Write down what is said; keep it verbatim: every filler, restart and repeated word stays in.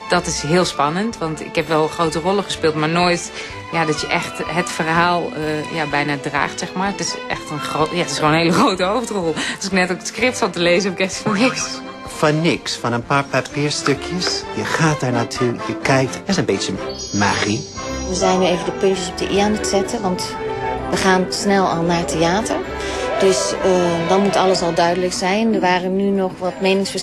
Dat is heel spannend, want ik heb wel grote rollen gespeeld, maar nooit ja, dat je echt het verhaal uh, ja, bijna draagt, zeg maar. Het is echt een groot, ja, het is gewoon een hele grote hoofdrol. Als ik net ook het script zat te lezen, heb ik echt van niks. Van niks, van een paar papierstukjes. Je gaat daar naartoe, je kijkt. Dat is een beetje magie. We zijn nu even de puntjes op de i aan het zetten, want we gaan snel al naar theater. Dus uh, dan moet alles al duidelijk zijn. Er waren nu nog wat meningsverschillen.